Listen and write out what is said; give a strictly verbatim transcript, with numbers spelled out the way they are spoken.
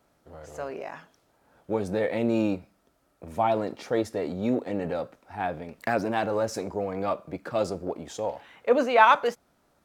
Right, so right. yeah. Was there any violent traits that you ended up having as an adolescent growing up because of what you saw? It was the opposite.